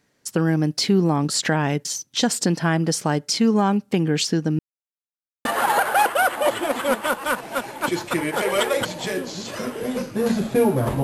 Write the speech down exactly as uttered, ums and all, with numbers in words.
the room in two long strides, just in time to slide two long fingers through them. Just kidding. Anyway, ladies and gents, there's a film out.